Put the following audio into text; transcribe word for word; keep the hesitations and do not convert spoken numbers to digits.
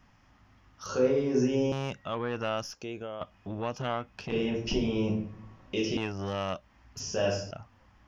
He is in Aveda Skiga water camping. It is a siesta.